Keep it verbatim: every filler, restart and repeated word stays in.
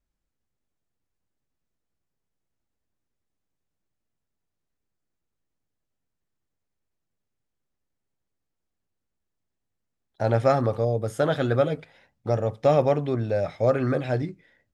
انا فاهمك اه، بس انا خلي بالك جربتها برضو الحوار المنحة دي.